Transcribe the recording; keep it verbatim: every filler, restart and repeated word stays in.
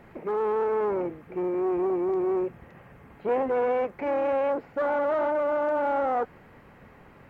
की चिली की सा